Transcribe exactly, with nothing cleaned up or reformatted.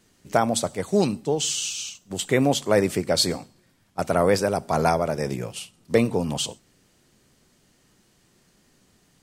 Invitamos a que juntos busquemos la edificación a través de la palabra de Dios. Ven con nosotros.